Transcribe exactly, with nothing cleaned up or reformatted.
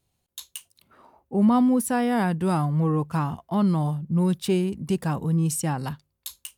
Umar Musa Yar'Adua nwụrụ ka ọ nọ n'oche dịka onyeisiala.